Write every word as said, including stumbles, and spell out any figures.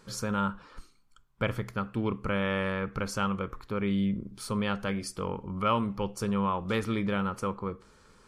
Sena, perfektná túr pre, pre Sunweb, ktorý som ja takisto veľmi podceňoval, bez lídra na celkovej